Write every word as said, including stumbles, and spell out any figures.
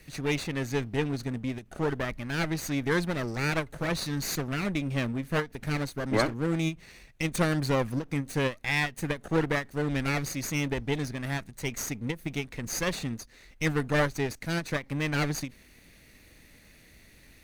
situation as if Ben was going to be the quarterback, and obviously there's been a lot of questions surrounding him. We've heard the comments about Mister Yeah. Rooney in terms of looking to add to that quarterback room, and obviously saying that Ben is going to have to take significant concessions in regards to his contract, and then obviously